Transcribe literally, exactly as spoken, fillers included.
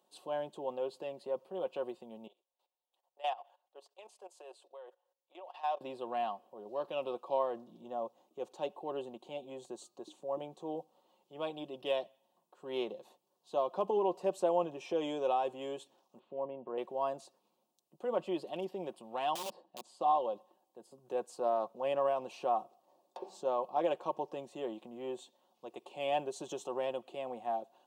flaring tool and those things, you have pretty much everything you need. Now, there's instances where you don't have these around, where you're working under the car and you know you have tight quarters and you can't use this, this forming tool. You might need to get creative. So a couple little tips I wanted to show you that I've used when forming brake winds. You pretty much use anything that's round and solid that's, that's uh, laying around the shop. So I got a couple things here. You can use like a can. This is just a random can we have.